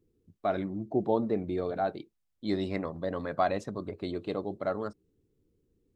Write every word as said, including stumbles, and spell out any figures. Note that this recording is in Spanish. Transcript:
para un cupón de envío gratis. Y yo dije, no, hombre, no me parece porque es que yo quiero comprar una